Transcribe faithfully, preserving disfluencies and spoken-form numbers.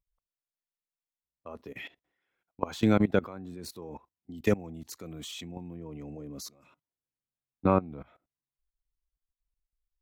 さて、わしが見た感じですと、似ても似つかぬ指紋のように思えますが。なんだ。